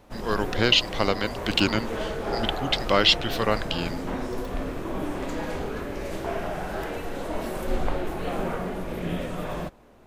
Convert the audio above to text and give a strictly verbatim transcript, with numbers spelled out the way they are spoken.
Im Europäischen Parlament beginnen und mit gutem Beispiel vorangehen.